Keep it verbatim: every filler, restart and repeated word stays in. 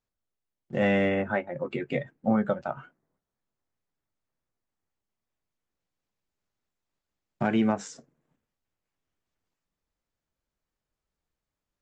えー、はいはい、オッケーオッケー。思い浮かべた。あります。